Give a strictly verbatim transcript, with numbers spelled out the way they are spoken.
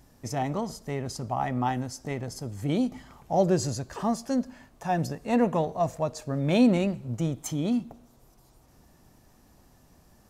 these angles, theta sub I minus theta sub v. All this is a constant times the integral of what's remaining dt.